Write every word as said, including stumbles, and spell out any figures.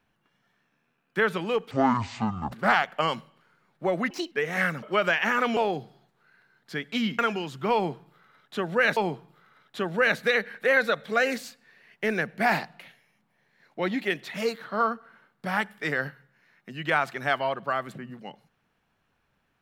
There's a little place in the back um, where we keep the animal, where the animal to eat, animals go to rest, go to rest. There, there's a place in the back where you can take her back there and you guys can have all the privacy you want.